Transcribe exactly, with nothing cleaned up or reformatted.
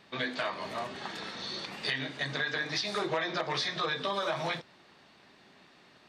¿Dónde estamos, no? El, entre el treinta y cinco y cuarenta por ciento de todas las muestras